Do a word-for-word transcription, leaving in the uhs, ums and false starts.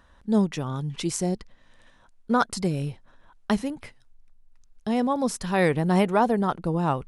"No, John," she said. "Not today. I think I am almost tired, and I had rather not go out.